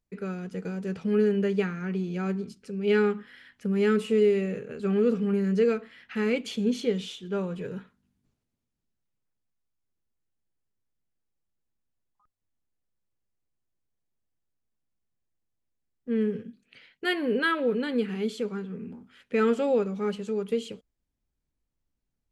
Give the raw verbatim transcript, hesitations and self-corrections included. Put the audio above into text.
这个这个这同龄人的压力，要你怎么样怎么样去融入同龄人，这个还挺写实的，我觉得。嗯，那你那我那你还喜欢什么吗？比方说我的话，其实我最喜欢。